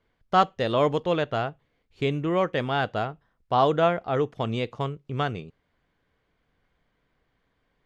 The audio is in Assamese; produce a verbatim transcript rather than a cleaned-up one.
তাত তেলৰ বটল এটা, সেন্দুৰৰ টেমা এটা, পাউডাৰ আৰু ফণী এখন, ইমানেই